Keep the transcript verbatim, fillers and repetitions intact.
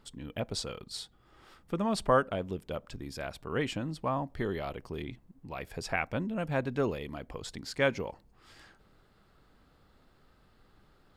new episodes. For the most part, I've lived up to these aspirations, while periodically life has happened and I've had to delay my posting schedule.